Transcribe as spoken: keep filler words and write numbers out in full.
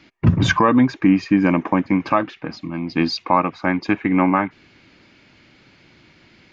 Describing species and appointing type specimens is part of scientific nomenclature.